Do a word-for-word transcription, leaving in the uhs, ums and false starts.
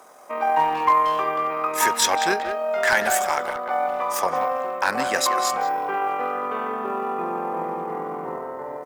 Für Zottel keine Frage von Anne Jaspersen.